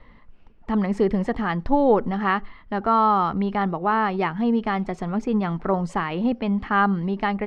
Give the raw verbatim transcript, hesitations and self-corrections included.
ทำหนังสือถึงสถานทูตนะคะแล้วก็มีการบอกว่าอยากให้มีการจัดสรรวัคซีนอย่างโปร่งใสให้เป็นธรรมมีการก